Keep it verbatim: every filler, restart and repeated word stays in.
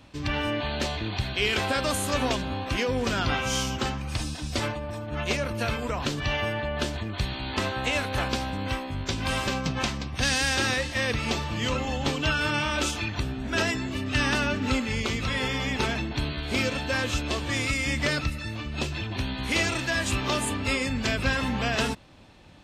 Érted a szavam, Jónás? Értem, uram? Értem. Hely, Eri, Jónás, menj el Ninivébe, hirdesd a véget, hirdesd az én nevemben.